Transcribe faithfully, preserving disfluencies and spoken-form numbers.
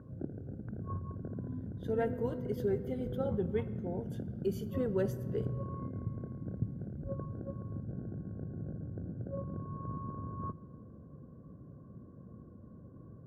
Sur la côte et sur les territoires de Bridport est situé West Bay.